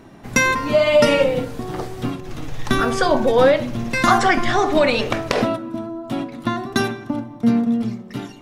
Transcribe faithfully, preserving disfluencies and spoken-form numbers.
Yay! I'm so bored. I'll try teleporting.